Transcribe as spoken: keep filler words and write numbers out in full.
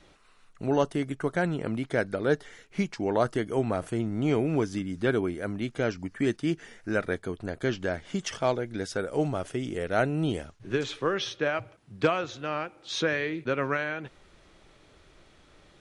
وڵاتە یەکگرتووەکانی ئەمریکا دەڵێت هیچ وڵاتێک ئەو مافەی نییە و وەزیری دەرەوەی ئەمریکاش گوتوێتی لە ڕێکەوتنەکەشدا هیچ خاڵێک لەسەر ئەو مافەی ئێران نییە. This first step does not say that Iran